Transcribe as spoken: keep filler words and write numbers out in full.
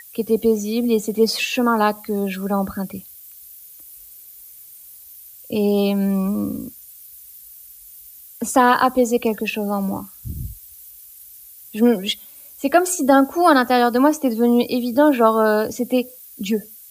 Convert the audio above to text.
qui était paisible, et c'était ce chemin-là que je voulais emprunter. Et hum, ça a apaisé quelque chose en moi. Je me, je, c'est comme si d'un coup, à l'intérieur de moi, c'était devenu évident, genre, euh, c'était Dieu.